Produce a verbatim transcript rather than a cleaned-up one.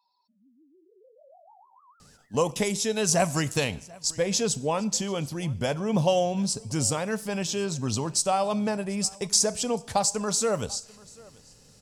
Location is everything. Spacious one, two, and three bedroom homes, designer finishes, resort-style amenities, exceptional customer service.